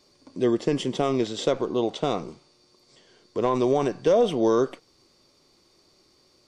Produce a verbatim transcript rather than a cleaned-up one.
the retention tongue is a separate little tongue. But on the one it does work,